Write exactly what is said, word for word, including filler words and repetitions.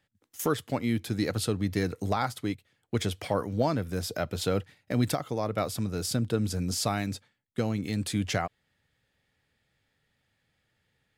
first point you to the episode we did last week, which is part one of this episode. And we talk a lot about some of the symptoms and the signs going into chow.